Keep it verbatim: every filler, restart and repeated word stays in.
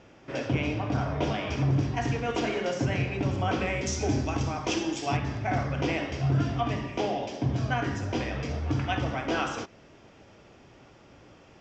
The game, I'm not a lame. Ask him, he'll tell you the same. He knows my name. Smooth, I drop jewels like paraphernalia. I'm in form, not into failure, like a rhinoceros.